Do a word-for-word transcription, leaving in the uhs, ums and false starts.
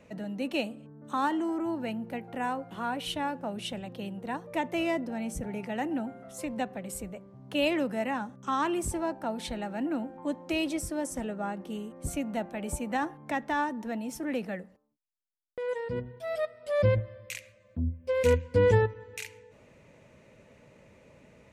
ಅದೊಂದಿಗೆ ಆಲೂರು ವೆಂಕಟರಾವ್ ಭಾಷಾ ಕೌಶಲ ಕೇಂದ್ರ ಕಥೆಯ ಧ್ವನಿ ಸುರುಳಿಗಳನ್ನು ಸಿದ್ಧಪಡಿಸಿದೆ. ಕೇಳುಗರ ಆಲಿಸುವ ಕೌಶಲವನ್ನು ಉತ್ತೇಜಿಸುವ ಸಲುವಾಗಿ ಸಿದ್ಧಪಡಿಸಿದ ಕಥಾ ಧ್ವನಿ ಸುರುಳಿಗಳು.